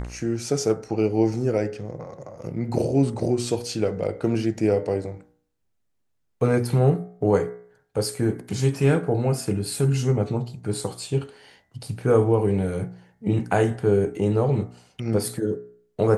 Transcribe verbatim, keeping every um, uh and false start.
que ça, ça pourrait revenir avec un- une grosse, grosse sortie là-bas, comme G T A par exemple. Honnêtement, ouais. Parce que G T A, pour moi, c'est le seul jeu maintenant qui peut sortir et qui peut avoir une, euh, une hype euh, énorme. Parce Hmm. que on va